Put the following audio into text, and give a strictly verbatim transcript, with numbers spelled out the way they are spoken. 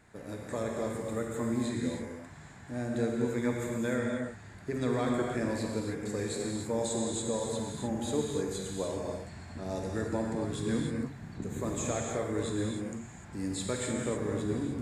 A product offered direct from E-Z-Go. And uh, moving up from there, even the rocker panels have been replaced, and we've also installed some chrome sill plates as well. Uh, the rear bumper is new, the front shock cover is new, the inspection cover is new.